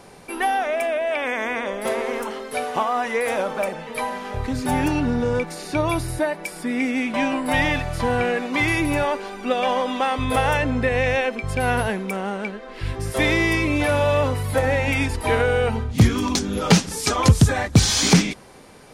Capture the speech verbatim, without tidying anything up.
Name. Oh yeah, baby. Cause you look so sexy, you really turn me on, blow my mind every time I see your face, girl. You look so sexy.